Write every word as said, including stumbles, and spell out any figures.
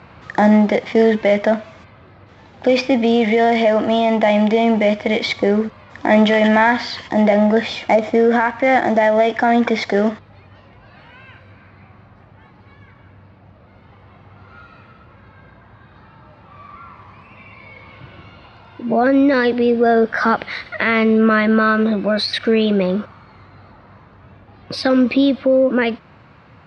and it feels better. Place to Be really helped me and I'm doing better at school. I enjoy maths and English. I feel happier and I like coming to school. One night we woke up and my mum was screaming. Some people might